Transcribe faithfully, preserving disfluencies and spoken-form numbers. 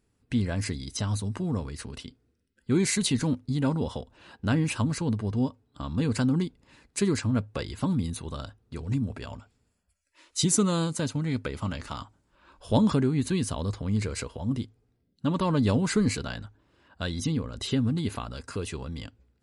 必然是以家族部落为主体。由于湿气重，医疗落后，男人长寿的不多啊，没有战斗力，这就成了北方民族的有利目标了。其次呢，再从这个北方来看啊，黄河流域最早的统一者是黄帝。那么到了尧舜时代呢，啊，已经有了天文历法的科学文明。